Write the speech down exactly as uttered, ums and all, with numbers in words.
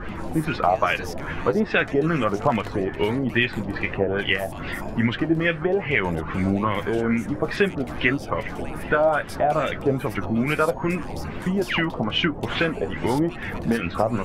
fuldtidsarbejde. Og det er især gældende, når det kommer til unge i det, som vi skal kalde, ja, de måske lidt mere velhavende kommuner. Øhm, I for eksempel Gentofte, der er der Gentofte Kommune, der er der kun fireogtyve komma syv procent af de unge mellem tretten